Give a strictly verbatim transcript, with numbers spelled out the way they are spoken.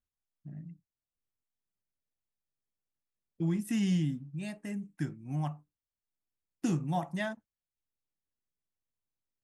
Đấy. Túi gì nghe tên tưởng ngọt, tưởng ngọt nhá.